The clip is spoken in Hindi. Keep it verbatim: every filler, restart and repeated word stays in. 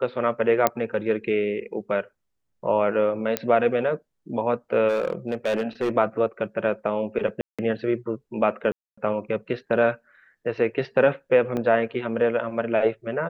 फोकस होना पड़ेगा अपने करियर के ऊपर। और अ, मैं इस बारे में ना बहुत अ, अपने पेरेंट्स से भी बात बात करता रहता हूँ, फिर अपने सीनियर से भी पू- बात करता हूँ कि अब किस तरह, जैसे किस तरफ पे अब हम जाएं कि हमारे हमारे लाइफ में ना